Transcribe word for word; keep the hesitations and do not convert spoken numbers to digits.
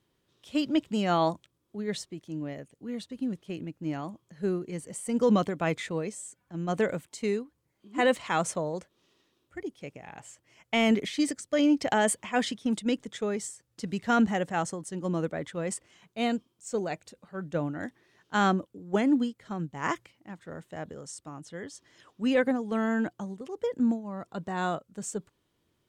Kate McNeil, we are speaking with. We are speaking with Kate McNeil, who is a single mother by choice, a mother of two, mm-hmm. head of household, pretty kick-ass. And she's explaining to us how she came to make the choice to become head of household, single mother by choice, and select her donor. Um, when we come back after our fabulous sponsors, we are going to learn a little bit more about the support